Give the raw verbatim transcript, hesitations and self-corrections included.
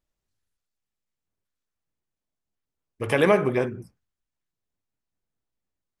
بكلمك بجد.